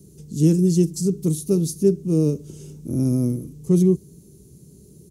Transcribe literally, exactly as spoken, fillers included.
жеріне жеткізіп дұрыстап істеп көзге